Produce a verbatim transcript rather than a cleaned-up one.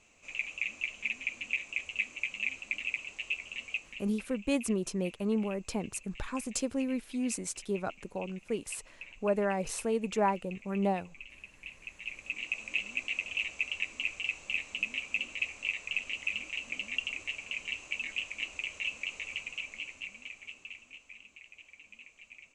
And he forbids me to make any more attempts and positively refuses to give up the Golden Fleece, whether I slay the dragon or no.